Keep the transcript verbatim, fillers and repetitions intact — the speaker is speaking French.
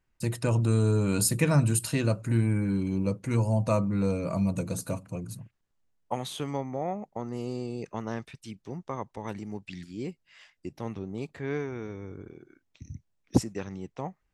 Secteur de, c'est quelle industrie la plus, la plus rentable à Madagascar, par exemple? En ce moment, on est, on a un petit boom par rapport à l'immobilier, étant donné que euh, ces derniers temps,